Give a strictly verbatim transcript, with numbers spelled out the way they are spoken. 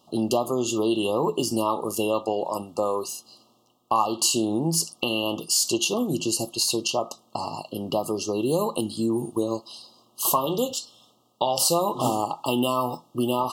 Endeavors Radio is now available on both iTunes and Stitcher. You just have to search up uh, Endeavors Radio and you will find it. Also, uh, I now we now